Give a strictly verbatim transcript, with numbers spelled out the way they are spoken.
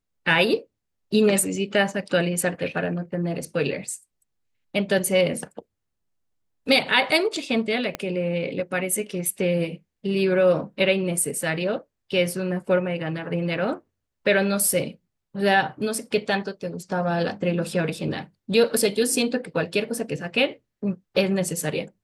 ahí y necesitas actualizarte para no tener spoilers. Entonces, mira, hay, hay mucha gente a la que le, le parece que este libro era innecesario, que es una forma de ganar dinero, pero no sé. O sea, no sé qué tanto te gustaba la trilogía original. Yo, o sea, yo siento que cualquier cosa que saquen mm, es necesaria.